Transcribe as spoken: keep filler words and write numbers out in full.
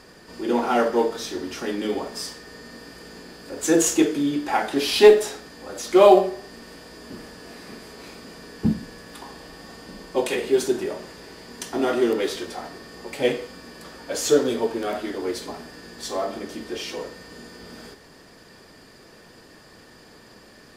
We don't hire brokers here, we train new ones. That's it, Skippy. Pack your shit. Let's go. Okay, here's the deal. I'm not here to waste your time, okay? I certainly hope you're not here to waste mine. So I'm going to keep this short.